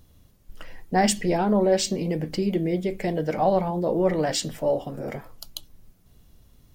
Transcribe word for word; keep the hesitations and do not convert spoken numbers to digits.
Neist pianolessen yn 'e betide middei kinne der allerhande oare lessen folge wurde.